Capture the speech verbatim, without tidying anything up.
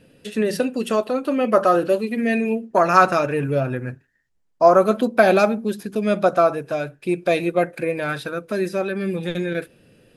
Destination पूछा होता ना तो मैं बता देता, क्योंकि मैंने वो पढ़ा था रेलवे वाले में। और अगर तू पहला भी पूछती तो मैं बता देता कि पहली बार ट्रेन यहाँ चला, पर इस वाले में मुझे नहीं लगता